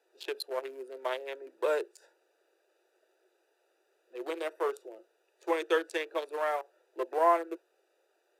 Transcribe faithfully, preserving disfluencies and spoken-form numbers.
chips while he was in Miami, but they win their first one. twenty thirteen comes around. LeBron and the